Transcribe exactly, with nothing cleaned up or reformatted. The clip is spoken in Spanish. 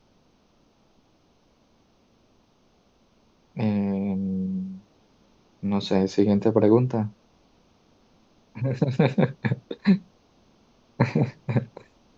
Em, no sé, siguiente pregunta.